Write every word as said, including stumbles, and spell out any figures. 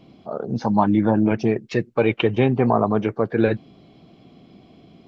Eh, insomma, a livello c'è c'è parecchia gente, ma la maggior parte della